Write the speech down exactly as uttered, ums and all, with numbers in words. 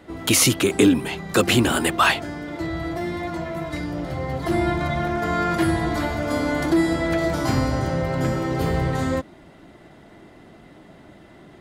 किसी के इल्म में कभी ना आने पाए।